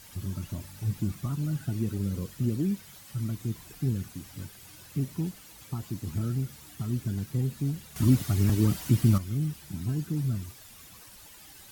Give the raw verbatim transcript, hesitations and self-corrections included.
És amb això, amb qui us parla, Javier Rivero, i avui amb aquests un artista. Echo, Patsy O'Hearn, Talisa Mackenzie, Luis Paniagua i finalment Michael Knight.